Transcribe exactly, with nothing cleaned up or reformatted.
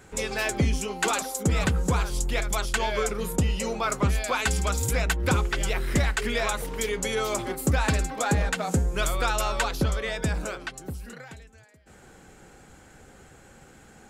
Ненавижу ваш смех, ваш кек, ваш новый русский юмор, ваш панч, ваш сетап. Я хэклер, вас перебью, как Сталин поэтов. Настало ваше время.